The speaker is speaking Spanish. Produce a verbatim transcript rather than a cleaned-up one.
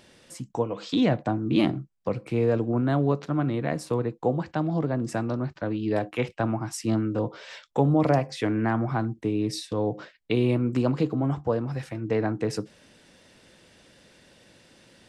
psicología también, porque de alguna u otra manera es sobre cómo estamos organizando nuestra vida, qué estamos haciendo, cómo reaccionamos ante eso, eh, digamos que cómo nos podemos defender ante eso.